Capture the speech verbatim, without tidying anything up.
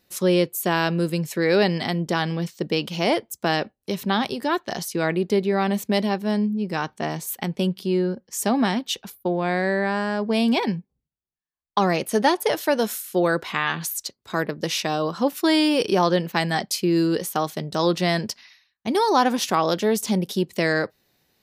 Hopefully it's uh, moving through and, and done with the big hits. But if not, you got this. You already did your Honest Midheaven. You got this. And thank you so much for uh, weighing in. All right, so that's it for the for past part of the show. Hopefully y'all didn't find that too self-indulgent. I know a lot of astrologers tend to keep their